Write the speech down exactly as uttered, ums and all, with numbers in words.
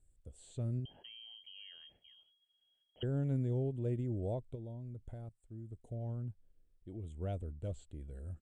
The sun. Aaron and the old lady walked along the path through the corn. It was rather dusty there.